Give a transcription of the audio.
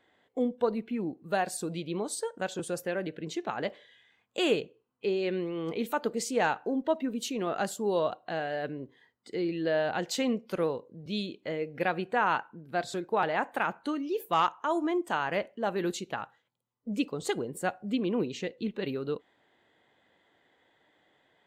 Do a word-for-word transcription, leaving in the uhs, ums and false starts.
un po' di più verso Didymos, verso il suo asteroide principale, e, e il fatto che sia un po' più vicino al suo ehm, il, al centro di eh, gravità verso il quale è attratto gli fa aumentare la velocità. Di conseguenza diminuisce il periodo.